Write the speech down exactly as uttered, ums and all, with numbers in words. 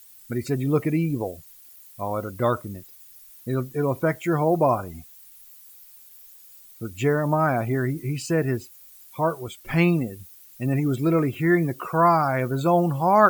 But he said, you look at evil. Oh, it'll darken it. It'll, it'll affect your whole body. So Jeremiah here, he, he said his heart was pained, and that he was literally hearing the cry of his own heart.